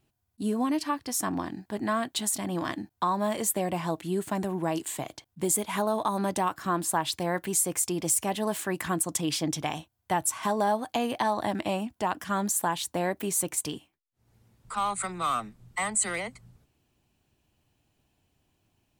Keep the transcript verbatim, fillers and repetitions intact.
You want to talk to someone, but not just anyone. Alma is there to help you find the right fit. Visit helloalma.com slash therapy sixty to schedule a free consultation today. That's helloalma.com slash therapy sixty. Call from mom. Answer it.